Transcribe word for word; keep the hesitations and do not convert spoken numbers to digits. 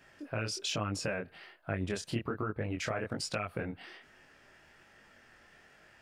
As Sean said, uh, you just keep regrouping, you try different stuff, and